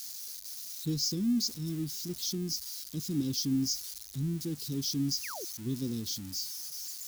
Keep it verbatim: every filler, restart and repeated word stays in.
Her songs are reflections, affirmations, invocations, revelations.